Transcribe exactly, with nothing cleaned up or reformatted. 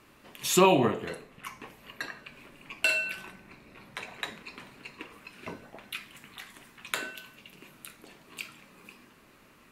So worth it.